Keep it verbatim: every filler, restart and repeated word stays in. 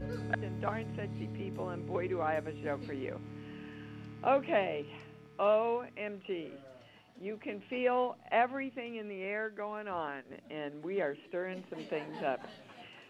And darn sexy people, and boy, do I have a show for you. Okay, O M G. You can feel everything in the air going on, and we are stirring some things up.